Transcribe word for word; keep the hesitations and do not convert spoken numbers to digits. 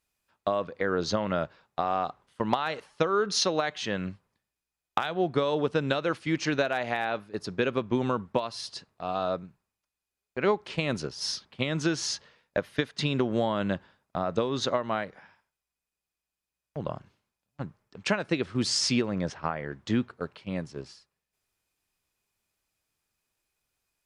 of Arizona. Uh, for my third selection, I will go with another future that I have. It's a bit of a boomer bust. Um, I'm going to go Kansas. Kansas at fifteen to one. Uh, those are my... Hold on. I'm trying to think of whose ceiling is higher, Duke or Kansas.